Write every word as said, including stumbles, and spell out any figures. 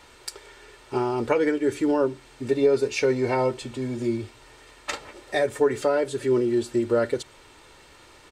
Uh, I'm probably going to do a few more videos that show you how to do the add forty-fives if you want to use the brackets.